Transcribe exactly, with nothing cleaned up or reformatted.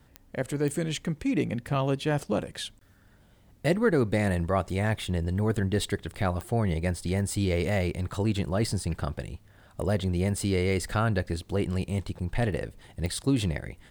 after they finished competing in college athletics. Edward O'Bannon brought the action in the Northern District of California against the N C A A and Collegiate Licensing Company, alleging the N C A A's conduct is blatantly anti-competitive and exclusionary